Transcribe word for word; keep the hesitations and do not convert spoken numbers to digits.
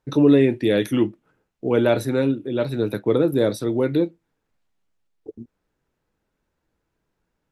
como la identidad del club. O el Arsenal, el Arsenal, ¿te acuerdas de Arsene Wenger?